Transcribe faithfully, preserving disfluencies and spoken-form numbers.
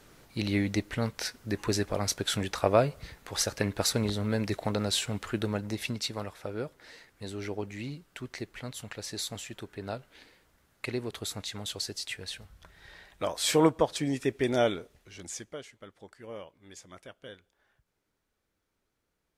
Il y a eu des plaintes déposées par l'inspection du travail. Pour certaines personnes, ils ont même des condamnations prud'homales définitives en leur faveur. Mais aujourd'hui, toutes les plaintes sont classées sans suite au pénal. Quel est votre sentiment sur cette situation ? Alors, sur l'opportunité pénale, je ne sais pas, je ne suis pas le procureur, mais ça m'interpelle.